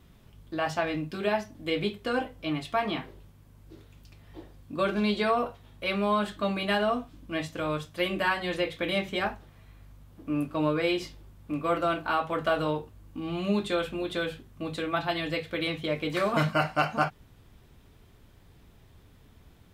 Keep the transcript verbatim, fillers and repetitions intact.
Las aventuras de Víctor en España. Gordon y yo hemos combinado nuestros treinta años de experiencia. Como veis, Gordon ha aportado muchos, muchos, muchos más años de experiencia que yo.